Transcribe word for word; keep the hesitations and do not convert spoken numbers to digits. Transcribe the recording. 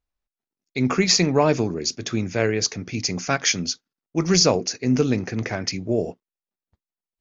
Increasing rivalries between various competing factions would result in the Lincoln County War.